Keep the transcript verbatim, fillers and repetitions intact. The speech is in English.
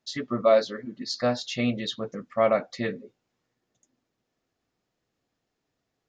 supervisor who discuss changes with their productivity.